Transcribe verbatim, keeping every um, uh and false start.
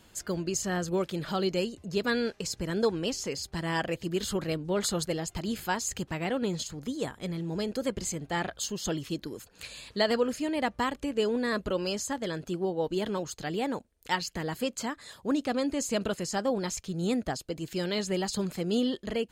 Con visas Working Holiday llevan esperando meses para recibir sus reembolsos de las tarifas que pagaron en su día en el momento de presentar su solicitud. La devolución era parte de una promesa del antiguo gobierno australiano. Hasta la fecha, únicamente se han procesado unas quinientas peticiones de las once mil